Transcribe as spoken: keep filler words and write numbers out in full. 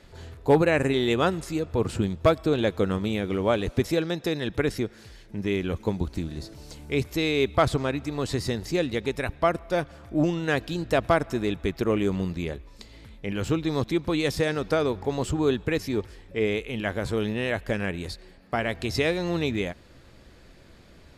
cobra relevancia por su impacto en la economía global, especialmente en el precio de los combustibles. Este paso marítimo es esencial ya que transporta una quinta parte del petróleo mundial. En los últimos tiempos ya se ha notado cómo sube el precio eh, en las gasolineras canarias. Para que se hagan una idea,